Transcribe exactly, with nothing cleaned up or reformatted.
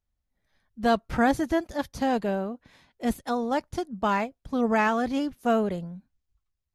The President of Togo is elected by plurality voting.